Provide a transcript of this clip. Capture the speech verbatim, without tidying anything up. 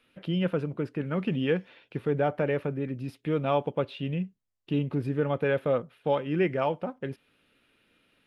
Anakin a fazer uma coisa que ele não queria, que foi dar a tarefa dele de espionar o Palpatine, que inclusive era uma tarefa fo- ilegal, tá? Ele